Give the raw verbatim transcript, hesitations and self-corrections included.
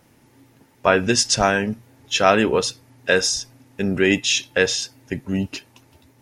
By this time Charlie was as enraged as the Greek.